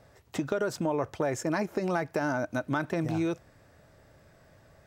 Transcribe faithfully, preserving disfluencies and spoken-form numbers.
to go to a smaller place. Anything like that, Mountain View? Yeah.